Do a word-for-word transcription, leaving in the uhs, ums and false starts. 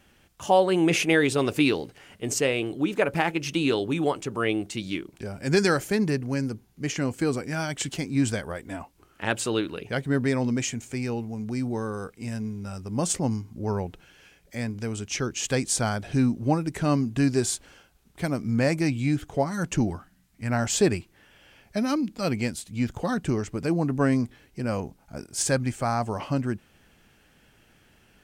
calling missionaries on the field and saying, we've got a package deal we want to bring to you. Yeah, and then they're offended when the missionary on the field is like, yeah, I actually can't use that right now. Absolutely. I can remember being on the mission field when we were in uh, the Muslim world, and there was a church stateside who wanted to come do this kind of mega youth choir tour in our city. And I'm not against youth choir tours, but they wanted to bring, you know, seventy-five or one hundred